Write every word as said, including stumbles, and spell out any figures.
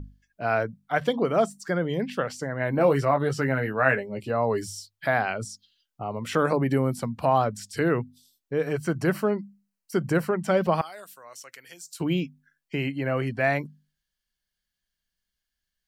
Uh, I think with us, it's going to be interesting. I mean, I know he's obviously going to be writing like he always has. Um, I'm sure he'll be doing some pods too. It, it's a different, it's a different type of hire for us. Like in his tweet, he, you know, he thanked